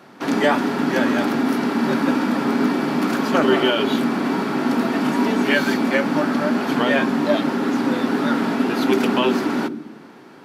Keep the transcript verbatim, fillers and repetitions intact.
Yeah, yeah, yeah. That's where he goes. You have the camcorder, right? That's right. Yeah, yeah. It's with the buzz.